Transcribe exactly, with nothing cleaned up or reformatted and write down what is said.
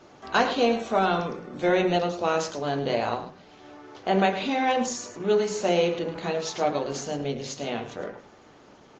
I came from very middle-class Glendale, and my parents really saved and kind of struggled to send me to Stanford.